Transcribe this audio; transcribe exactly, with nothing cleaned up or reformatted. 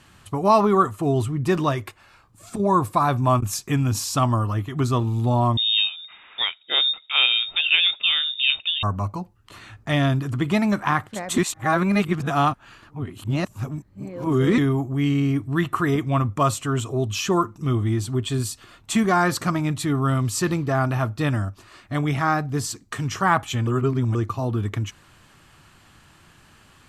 But while we were at Fools, we did like four or five months in the summer. Like it was a long Arbuckle. And at the beginning of Act Two, we recreate one of Buster's old short movies, which is two guys coming into a room, sitting down to have dinner. And we had this contraption, literally really called it a contraption.